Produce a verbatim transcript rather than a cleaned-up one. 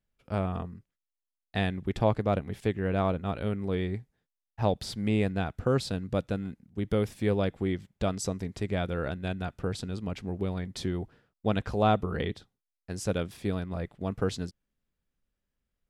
um, and we talk about it and we figure it out, it not only helps me and that person, but then we both feel like we've done something together, and then that person is much more willing to want to collaborate instead of feeling like one person is